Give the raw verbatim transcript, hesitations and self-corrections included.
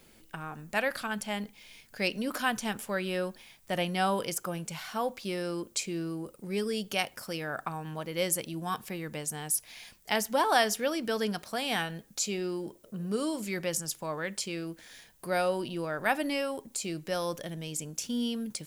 um, better content, create new content for you that I know is going to help you to really get clear on what it is that you want for your business, as well as really building a plan to move your business forward, to grow your revenue, to build an amazing team, to